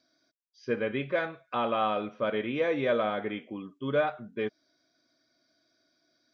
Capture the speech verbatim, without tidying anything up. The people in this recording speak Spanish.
Se dedican a la alfarería y a la agricultura de subsistencia.